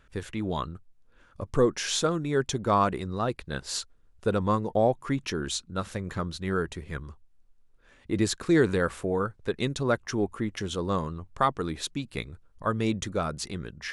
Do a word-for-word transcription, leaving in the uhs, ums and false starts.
fifty-one. Approach so near to God in likeness that among all creatures nothing comes nearer to him. It is clear, therefore, that intellectual creatures alone, properly speaking, are made to God's image.